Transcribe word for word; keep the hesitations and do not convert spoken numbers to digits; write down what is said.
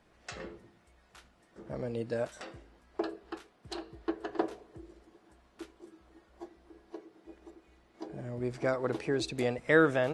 Hemen ide uh, we've got what appears to be an air vent.